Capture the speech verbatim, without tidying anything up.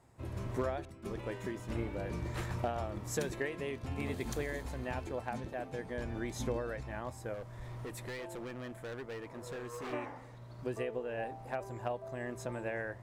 brush. It looked like trees to me, but um, so it's great. They needed to clear it, some natural habitat they're going to restore right now, so it's great. It's a win-win for everybody. The Conservancy was able to have some help clearing some of their